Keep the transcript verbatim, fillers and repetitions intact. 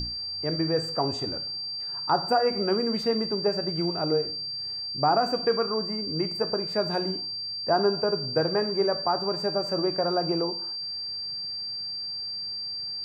M B B S counsellor. आजचा एक नवीन विषय मी तुमच्यासाठी घेऊन आलो आहे. बारा सप्टेंबर रोजी नीटची परीक्षा झाली. त्यानंतर दरम्यान गेल्या पाच वर्षाचा सर्वे करायला गेलो.